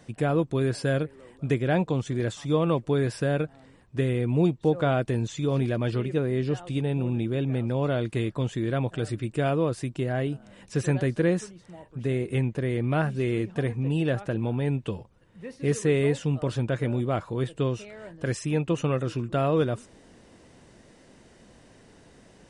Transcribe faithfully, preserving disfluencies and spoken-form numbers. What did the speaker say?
puede ser de gran consideración o puede ser de muy poca atención, y la mayoría de ellos tienen un nivel menor al que consideramos clasificado, así que hay sesenta y tres de entre más de tres mil hasta el momento. Ese es un porcentaje muy bajo. Estos trescientos son el resultado de la